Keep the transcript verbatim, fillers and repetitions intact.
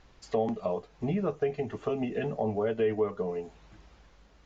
stormed out, neither thinking to fill me in on where they were going.